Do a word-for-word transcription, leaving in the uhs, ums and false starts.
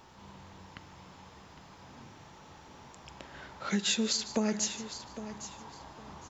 хочу спать